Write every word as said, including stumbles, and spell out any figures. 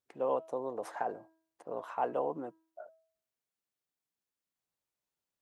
Luego todos los Halo. Todo Halo me